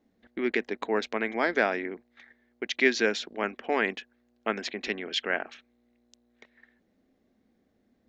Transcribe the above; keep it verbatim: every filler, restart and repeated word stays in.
we would get the corresponding y value, which gives us one point on this continuous graph.